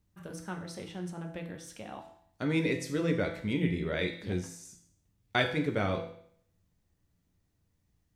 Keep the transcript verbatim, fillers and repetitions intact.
those conversations on a bigger scale? I mean, it's really about community, right? Because yeah. I think about